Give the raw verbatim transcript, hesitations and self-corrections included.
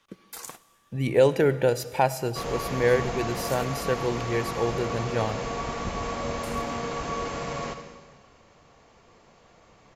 The elder Dos Passos was married with a son several years older than John.